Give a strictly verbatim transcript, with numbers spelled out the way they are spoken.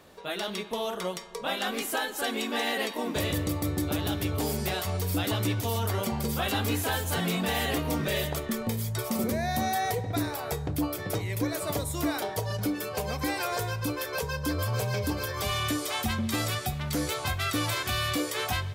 Baila mi porro, baila mi salsa y mi merecumbe. Baila mi cumbia, baila mi porro, baila mi salsa y mi merecumbe. ¡Epa! Y llegó la sabrosura. No quiero.